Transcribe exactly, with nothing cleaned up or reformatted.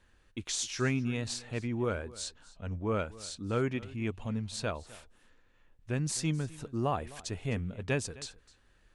extraneous heavy words and worths loaded he upon himself. Then seemeth life to him a desert,